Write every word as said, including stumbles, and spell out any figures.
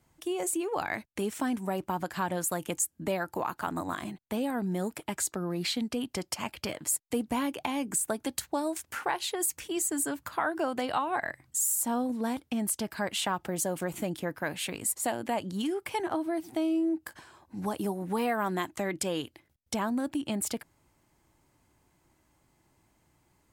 as you are. They find ripe avocados like it's their guac on the line. They are milk expiration date detectives. They bag eggs like the twelve precious pieces of cargo they are. So let Instacart shoppers overthink your groceries so that you can overthink what you'll wear on that third date. Download the Instacart.